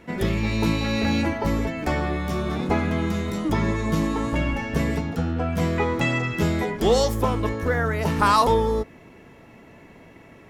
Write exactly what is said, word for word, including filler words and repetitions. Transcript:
Wolf on the prairie howl.